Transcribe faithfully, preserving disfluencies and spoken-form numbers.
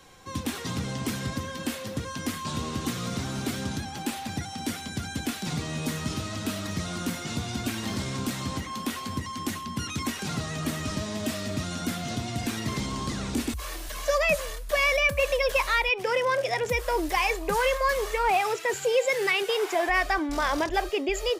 से तो guys Doraemon जो है उसका सीजन नाइनटीन चल रहा था, मतलब कि डिज्नी